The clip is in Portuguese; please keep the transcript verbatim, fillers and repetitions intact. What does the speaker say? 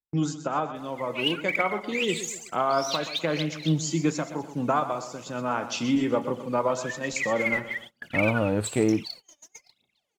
inusitado, inovador, que acaba que ah, faz com que a gente consiga se aprofundar bastante na narrativa, aprofundar bastante na história, né? Aham, uhum, eu fiquei